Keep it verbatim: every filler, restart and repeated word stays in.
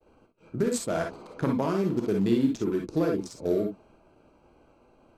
This fact, combined with the need to replace old